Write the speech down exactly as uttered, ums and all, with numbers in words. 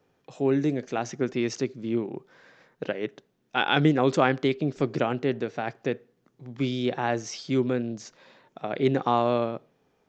holding a classical theistic view, right? I, I mean, also, I'm taking for granted the fact that we as humans, uh, in our